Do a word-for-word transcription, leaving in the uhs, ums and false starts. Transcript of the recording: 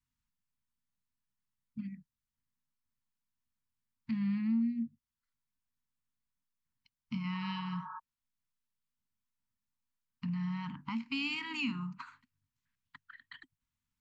Hmm. Hmm. Ya, benar. I feel you.